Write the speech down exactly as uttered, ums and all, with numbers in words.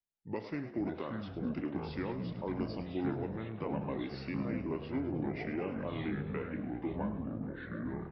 Va fer importants contribucions al desenvolupament de la medicina i la zoologia en l'Imperi Otomà.